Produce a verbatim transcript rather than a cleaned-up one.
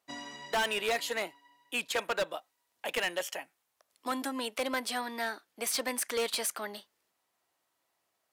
దాని రియాక్షనే ఈ చెంపదెబ్బ. I can understand. ముందు మీ ఇద్దరి మధ్య ఉన్న డిస్టర్బెన్స్ క్లియర్ చేసుకోండి.